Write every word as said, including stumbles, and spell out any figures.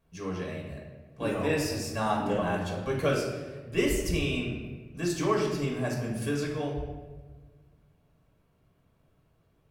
Georgia A and M. Like, no. this is not the no. matchup. Because this team, this Georgia team has been physical.